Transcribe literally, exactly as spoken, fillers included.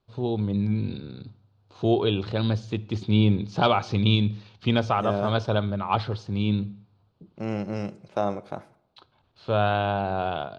فوق من فوق الخمس ست سنين سبع سنين، في ناس اعرفها يا مثلا من عشر سنين. امم فاهمك فاهم. ف